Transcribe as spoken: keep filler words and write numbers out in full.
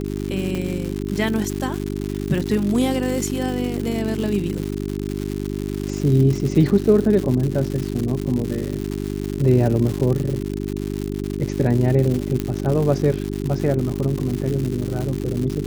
eh, ya no está, pero estoy muy agradecida de, de haberla vivido. Sí, sí, sí, justo ahorita que comentas eso, ¿no? Como de, de a lo mejor extrañar el, el pasado, va a ser, va a ser a lo mejor un comentario medio raro, pero me hizo